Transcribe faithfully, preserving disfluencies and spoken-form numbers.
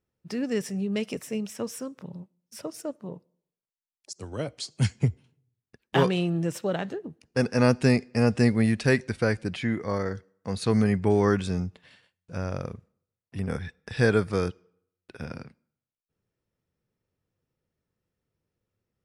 do this and you make it seem so simple. So simple. It's the reps. well, I mean, that's what I do. And and I think and I think when you take the fact that you are on so many boards and uh, you know, head of a uh,